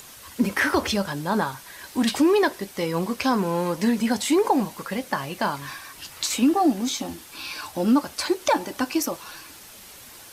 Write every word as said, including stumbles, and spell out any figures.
근데 그거 기억 안 나나? 우리 국민학교 때 연극회 하면 늘 네가 주인공 먹고 그랬다 아이가. 주인공은 무슨. 엄마가 절대 안 됐다 해서